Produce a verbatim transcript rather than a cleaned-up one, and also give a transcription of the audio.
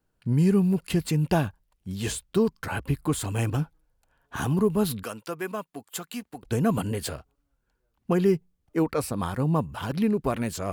मेरो मुख्य चिन्ता यस्तो ट्राफिकको समयमा हाम्रो बस गन्तव्यमा पुग्छ कि पुग्दैन भन्ने छ। मैले एउटा समारोहमा भाग लिनु पर्नेछ।